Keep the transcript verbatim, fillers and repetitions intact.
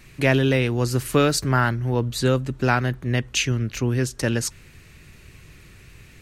Galilei was the first man who observed the planet Neptune through his telescope.